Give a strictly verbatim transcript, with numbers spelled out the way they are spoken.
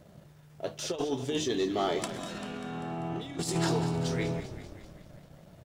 a troubled vision in my musical dream.